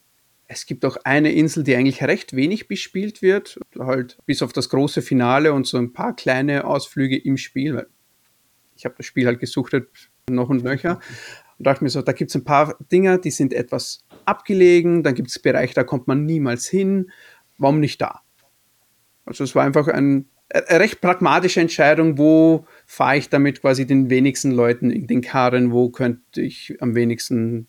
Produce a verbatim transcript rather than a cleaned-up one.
Es gibt auch eine Insel, die eigentlich recht wenig bespielt wird, halt bis auf das große Finale und so ein paar kleine Ausflüge im Spiel, weil ich habe das Spiel halt gesuchtet, noch und nöcher, und dachte mir so, da gibt es ein paar Dinger, die sind etwas abgelegen, dann gibt es Bereiche, da kommt man niemals hin, warum nicht da? Also es war einfach ein, eine recht pragmatische Entscheidung, wo fahre ich damit quasi den wenigsten Leuten in den Karren, wo könnte ich am wenigsten